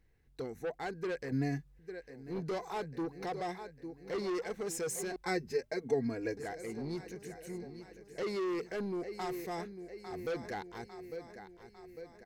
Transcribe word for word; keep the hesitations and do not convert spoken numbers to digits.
tɔ̃ vɔ adre ene. Ŋdɔ ado kaba eye eƒe sesẽ adze egɔme le ga enyi tututu eye enu afa abe ga